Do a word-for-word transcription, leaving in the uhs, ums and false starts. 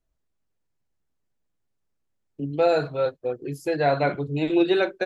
बस बस बस, इससे ज्यादा कुछ नहीं मुझे लगता